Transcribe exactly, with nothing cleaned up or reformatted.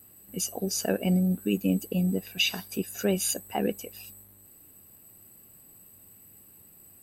is also an ingredient in the Frascati Frizz aperitif.